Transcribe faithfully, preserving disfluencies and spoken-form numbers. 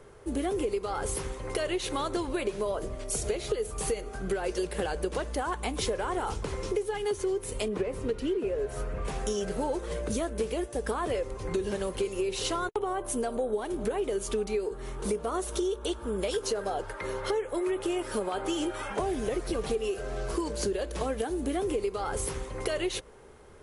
बिरंगे लिबास, करिश्मा the wedding mall, specialists in bridal khada dupatta and sharara, designer suits and dress materials. Eid हो या दिगर तकारिब, दुल्हनों के लिए शानबाद नंबर वन ब्राइडल स्टूडियो, लिबास की एक नई चमक, हर उम्र के खवातीन और लड़कियों के लिए खूबसूरत और रंग बिरंगे लिबास, करिश्मा